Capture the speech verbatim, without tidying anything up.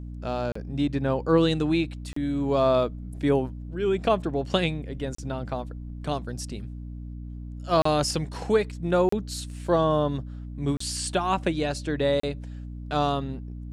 uh, need to know early in the week to uh, feel really comfortable playing against a non-conference team. Uh, some quick notes from Mustafa yesterday. Um,